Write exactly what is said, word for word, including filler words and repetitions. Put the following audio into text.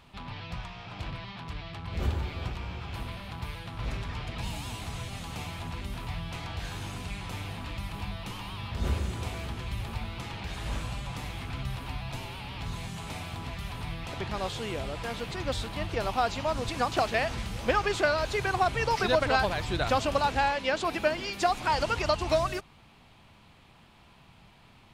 被看到视野了，但是这个时间点的话，秦帮主进场挑谁？没有被选了，这边的话被动被摸出来，将顺步拉开，年兽这边一脚踩能不能给到助攻？